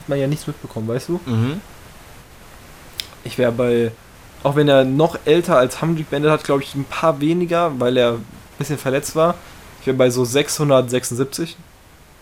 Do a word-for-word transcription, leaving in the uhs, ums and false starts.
hat man ja nichts mitbekommen, weißt du? Mhm. Ich wäre bei, auch wenn er noch älter als Hamdik beendet hat, glaube ich, ein paar weniger, weil er ein bisschen verletzt war. Ich wäre bei so sechshundertsechsundsiebzig.